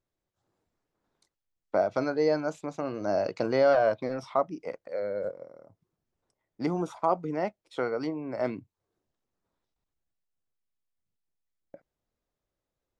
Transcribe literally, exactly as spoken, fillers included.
ف- فانا ليا ناس مثلا، آه، كان ليا اتنين اصحابي، آه، ليهم اصحاب هناك شغالين امن.